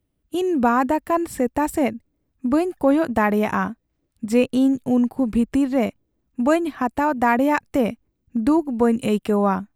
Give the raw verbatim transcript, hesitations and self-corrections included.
ᱤᱧ ᱵᱟᱫ ᱟᱠᱟᱱ ᱥᱮᱛᱟ ᱥᱮᱫ ᱵᱟᱹᱧ ᱠᱚᱭᱚᱜ ᱫᱟᱲᱮᱭᱟᱜᱼᱟ ᱡᱮ ᱤᱧ ᱩᱱᱠᱩ ᱵᱷᱤᱛᱤᱨ ᱨᱮ ᱵᱟᱹᱧ ᱦᱟᱛᱟᱣ ᱫᱟᱲᱮᱭᱟᱜ ᱛᱮ ᱫᱩᱠ ᱵᱟᱹᱧ ᱟᱹᱭᱠᱟᱹᱣᱟ ᱾